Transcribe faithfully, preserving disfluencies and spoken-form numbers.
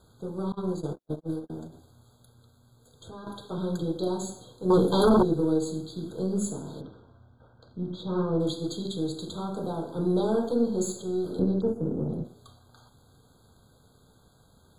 the wrongs of it, uh, trapped behind your desk, and the angry voice you keep inside. You challenge the teachers to talk about American history in a different way.